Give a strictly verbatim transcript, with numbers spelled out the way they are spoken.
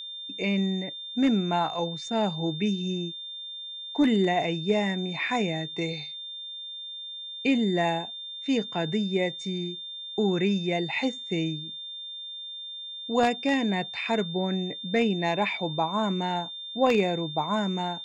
مما أوصاه به كل أيام حياته، إلا في قضية أوريا الحثي. وكانت حرب بين رحبعام ويربعام